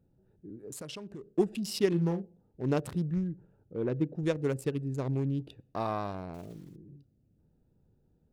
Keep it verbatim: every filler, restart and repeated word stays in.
Heu, sachant qu'officiellement, on attribue, heu, la découverte de la série des harmoniques à, mmh